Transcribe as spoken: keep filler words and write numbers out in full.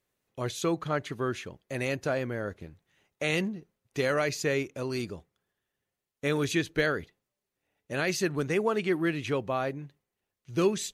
are so controversial and anti-American and, dare I say, illegal. And it was just buried. And I said, when they want to get rid of Joe Biden, those